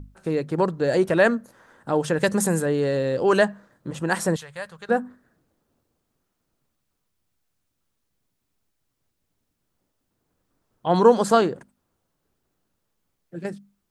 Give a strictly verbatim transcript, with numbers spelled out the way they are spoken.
كي- كيبورد اي كلام، او شركات مثلا زي اولى، مش من احسن الشركات وكده. عمرهم قصير.